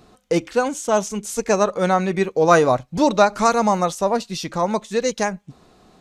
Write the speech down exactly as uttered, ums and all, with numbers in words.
ekran sarsıntısı kadar önemli bir olay var. Burada kahramanlar savaş dışı kalmak üzereyken